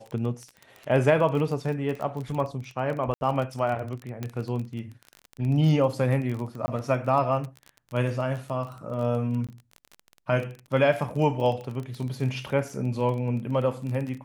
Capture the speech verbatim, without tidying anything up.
benutzt. Er selber benutzt das Handy jetzt ab und zu mal zum Schreiben, aber damals war er wirklich eine Person, die nie auf sein Handy geguckt hat. Aber es lag daran, weil es einfach ähm, halt, weil er einfach Ruhe brauchte, wirklich so ein bisschen Stress entsorgen und immer auf dem Handy